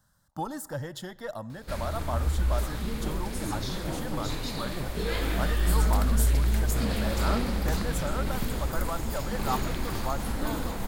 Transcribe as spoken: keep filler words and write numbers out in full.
Police કહે છે કે અમને તમારા પાડોશી પાસેથી ચોરોની હાજરી વિશે માહિતી મળી હતી અને તેઓ પાડોશી છોડી શકે પહેલા તેમને સરળતાથી પકડવાથી અમે રાહતનો શ્વાસ લીધો હતો.